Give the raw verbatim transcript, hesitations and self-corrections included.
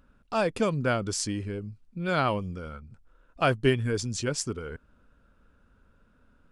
I come down to see him, now and then. I've been here since yesterday.